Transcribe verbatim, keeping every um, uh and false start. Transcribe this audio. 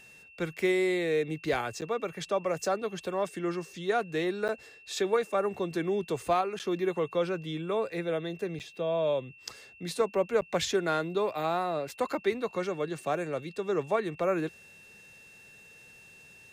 perché mi piace, poi perché sto abbracciando questa nuova filosofia del se vuoi fare un contenuto fallo, se vuoi dire qualcosa dillo, e veramente mi sto mi sto proprio appassionando a sto capendo cosa voglio fare nella vita, ovvero voglio imparare del